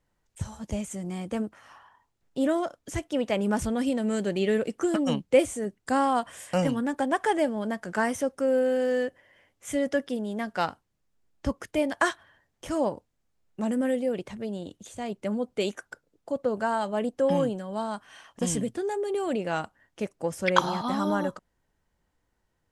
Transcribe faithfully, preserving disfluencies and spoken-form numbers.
そうですね。でも、色、さっきみたいに、まあ、その日のムードでいろいろ行くうん、んですが、うん、でもなんか中でもなんか外食するときになんか特定の、あ、今日〇〇料理食べに行きたいって思っていくことが割と多いうん、のは、私ベうん。トナム料理が結構それに当てはまるあか